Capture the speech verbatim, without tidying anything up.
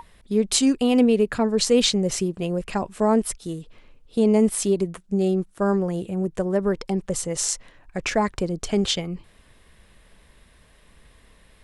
Your two animated conversation this evening with Count Vronsky, he enunciated the name firmly and with deliberate emphasis, attracted attention.